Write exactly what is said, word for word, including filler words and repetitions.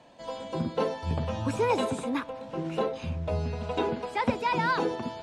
我现在就去寻他。小姐加油！